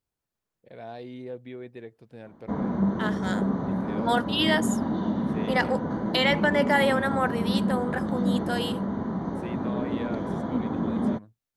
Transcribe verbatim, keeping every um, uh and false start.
Era ahí al vivo y directo, tenía el perro ahí. Ajá. Y quedó. Mordidas. Mira, Sí, u- era el pan de cada día, una mordidita, un rasguñito ahí. sí, no, y a veces me orinaba encima.